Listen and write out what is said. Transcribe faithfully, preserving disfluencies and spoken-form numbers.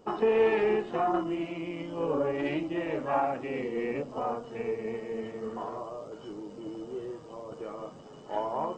শেষ আমি ওই যে বাড়ির পথে